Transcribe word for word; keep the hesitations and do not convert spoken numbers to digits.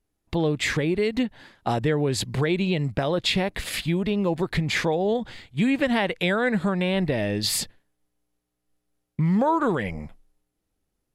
Garoppolo traded. Uh, there was Brady and Belichick feuding over control. You even had Aaron Hernandez murdering